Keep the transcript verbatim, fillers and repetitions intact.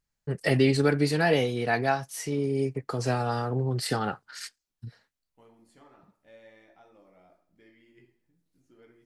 Mm, E devi supervisionare i ragazzi, che cosa, come funziona? Come funziona? Eh, allora, devi supervisare.